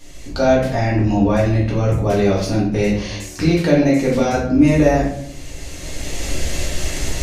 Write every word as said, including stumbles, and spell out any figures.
cut and mobile network वाले option पे click करने के बाद मेरा